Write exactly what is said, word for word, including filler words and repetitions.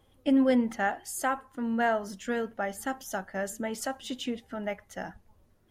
In winter, sap from wells drilled by sapsuckers may substitute for nectar.